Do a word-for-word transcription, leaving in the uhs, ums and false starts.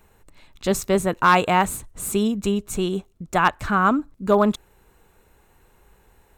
Just visit I S C D T dot com. Go and